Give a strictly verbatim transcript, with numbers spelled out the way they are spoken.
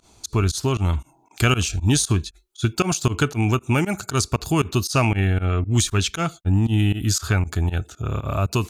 Спорить сложно. Короче, не суть. Суть в том, что к этому в этот момент как раз подходит тот самый гусь в очках, не из Хэнка, нет, а тот